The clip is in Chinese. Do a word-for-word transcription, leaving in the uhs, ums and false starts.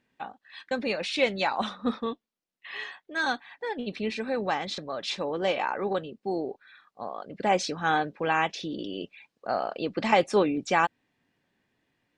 跟朋友炫耀。那那你平时会玩什么球类啊？如果你不呃你不太喜欢普拉提，呃也不太做瑜伽。